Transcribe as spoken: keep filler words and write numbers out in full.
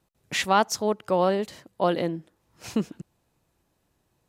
Schwarz-Rot-Gold all in.